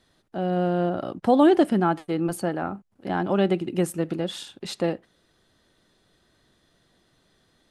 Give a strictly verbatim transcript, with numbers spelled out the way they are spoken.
Ee, Polonya da fena değil mesela. Yani oraya da gid- gezilebilir. İşte